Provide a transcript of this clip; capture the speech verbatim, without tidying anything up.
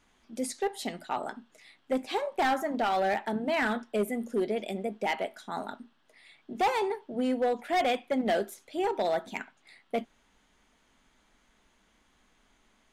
description column. The ten thousand dollars amount is included in the debit column. Then we will credit the notes payable account. The